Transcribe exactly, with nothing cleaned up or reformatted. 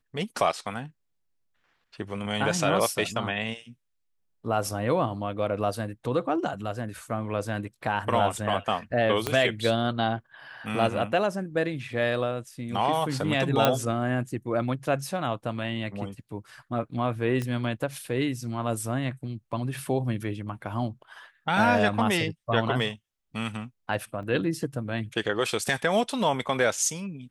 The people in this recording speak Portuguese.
Bem clássico, né? Tipo, no meu Ai, aniversário ela nossa, fez não. também. Lasanha eu amo. Agora, lasanha de toda qualidade. Lasanha de frango, lasanha de carne, Pronto, lasanha pronto, não. é, Todos os tipos. vegana, las- Uhum. até lasanha de berinjela, assim, o que foi Nossa, é vier muito de bom. lasanha, tipo, é muito tradicional também aqui, Muito. tipo, uma, uma vez minha mãe até fez uma lasanha com pão de forma em vez de macarrão, Ah, já é, massa de comi, já pão, né? comi. Uhum. Aí ficou uma delícia também. Fica gostoso. Tem até um outro nome quando é assim.